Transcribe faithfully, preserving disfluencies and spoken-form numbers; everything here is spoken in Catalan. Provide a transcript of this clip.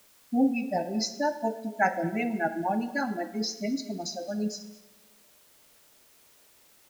Un guitarrista pot tocar també una harmònica al mateix temps com a segon instrument.